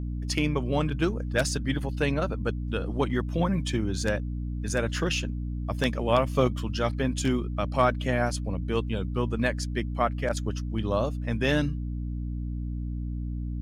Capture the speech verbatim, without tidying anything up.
a team of one to do it. That's the beautiful thing of it. But uh, what you're pointing to is that is that attrition. I think a lot of folks will jump into a podcast, want to build, you know, build the next big podcast, which we love, and then